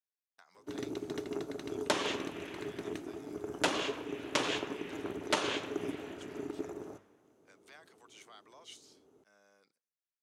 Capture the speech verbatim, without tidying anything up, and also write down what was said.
Werken wordt te zwaar belast.